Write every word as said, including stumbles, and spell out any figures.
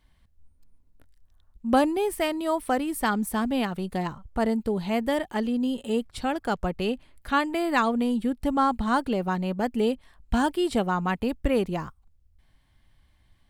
બંને સૈન્યો ફરી સામસામે આવી ગયા, પરંતુ હૈદર અલીની એક છળકપટે ખાંડે રાવને યુદ્ધમાં ભાગ લેવાને બદલે ભાગી જવા માટે પ્રેર્યા.